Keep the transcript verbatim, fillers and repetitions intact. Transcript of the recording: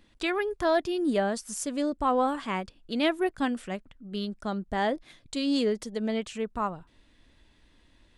During thirteen years, the civil power had, in every conflict, been compelled to yield to the military power.